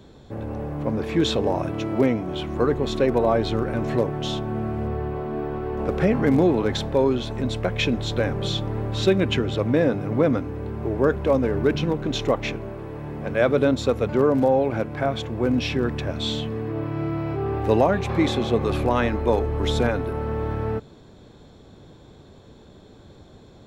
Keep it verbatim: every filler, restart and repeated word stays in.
From the fuselage, wings, vertical stabilizer, and floats. The paint removal exposed inspection stamps, signatures of men and women who worked on the original construction, and evidence that the Dura-Mold had passed wind shear tests. The large pieces of the flying boat were sanded.